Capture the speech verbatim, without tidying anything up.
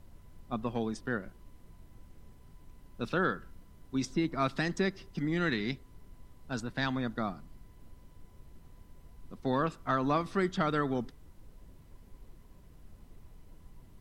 of the Holy Spirit. The third, we seek authentic community as the family of God. The fourth, our love for each other will